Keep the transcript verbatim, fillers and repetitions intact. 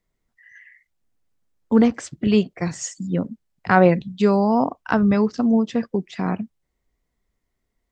Una explicación. A ver, yo, a mí me gusta mucho escuchar